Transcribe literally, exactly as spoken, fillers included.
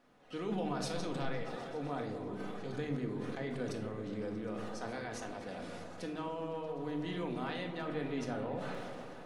သူတို့ပေါ်မှာဆွဲဆိုထားတဲ့ပုံမှန်တွေကိုရုပ်သိမ်းပြီးကိုအဲ့ဒီအတွက်ကျွန်တော်တို့ရည်ရွယ်ပြီးတော့ဆန္ဒကဆန္ဒပြရတယ်ကျွန်တော်ဝင်ပြီးတော့nineရက်မြောက်တဲ့နေ့ကျတော့